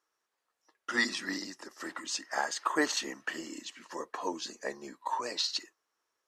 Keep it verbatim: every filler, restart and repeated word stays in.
Please read the frequently asked question page before posing a new question.